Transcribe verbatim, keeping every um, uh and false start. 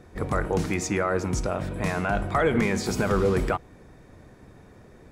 apart old V C Rs and stuff, and that part of me has just never really gone